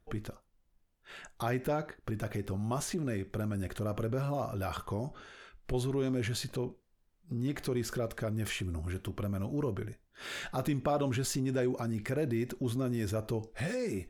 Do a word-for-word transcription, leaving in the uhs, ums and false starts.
dopyta. Aj tak, pri takejto masívnej premene, ktorá prebehla ľahko, pozorujeme, že si to niektorí skrátka nevšimnú, že tú premenu urobili. A tým pádom, že si nedajú ani kredit, uznanie za to, hej,